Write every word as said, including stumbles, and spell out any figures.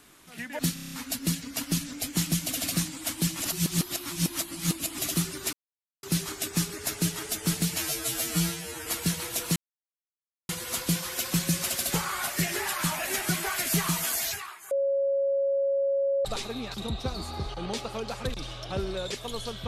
بحريني عندهم تشانس المنتخب البحريني، هل بيخلص